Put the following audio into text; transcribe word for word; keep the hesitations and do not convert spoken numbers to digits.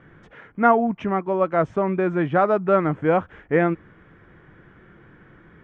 Na última colocação desejada, Danafer.